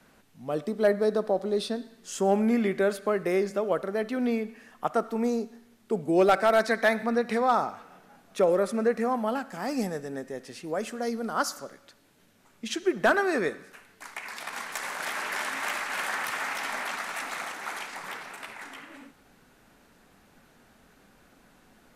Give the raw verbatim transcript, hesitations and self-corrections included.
multiplied by the population, so many liters per day is the water that you need. आता तुम्ही तो गोलाकाराच्या tank मध्ये ठेवा, चौरस मध्ये ठेवा, मला काय घेणं देणं त्याच्याशी? Why should I even ask for it? It should be done away with.